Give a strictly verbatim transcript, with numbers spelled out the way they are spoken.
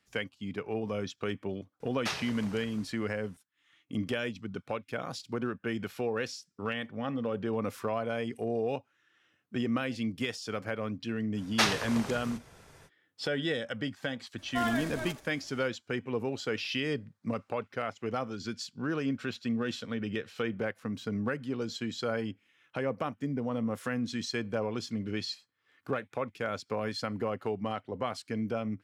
thank you to all those people, all those human beings who have engaged with the podcast, whether it be the four S rant one that I do on a Friday or the amazing guests that I've had on during the year. And um, so, yeah, a big thanks for tuning in. A big thanks to those people who have also shared my podcast with others. It's really interesting recently to get feedback from some regulars who say, hey, I bumped into one of my friends who said they were listening to this great podcast by some guy called Mark LeBusque. And um,